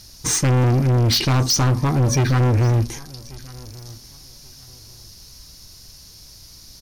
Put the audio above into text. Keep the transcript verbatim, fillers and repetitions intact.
wenn man einen Stabsauger an sie ranhält.